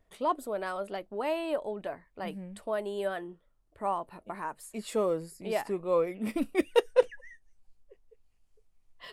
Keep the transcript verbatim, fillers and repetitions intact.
clubs when I was like way older, like mm-hmm. twenty and pro perhaps. It shows you're yeah. still going.